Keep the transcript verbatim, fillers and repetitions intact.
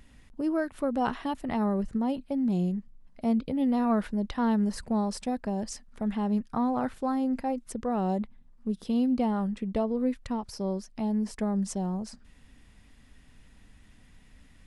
We worked for about half an hour with might and main, and in an hour from the time the squall struck us, from having all our flying kites abroad, we came down to double reefed topsails and the storm sails.